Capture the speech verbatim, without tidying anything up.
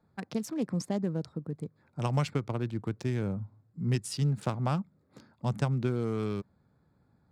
Ah, quels sont les constats de votre côté? Alors moi, je peux parler du côté, heu, médecine, pharma. En termes de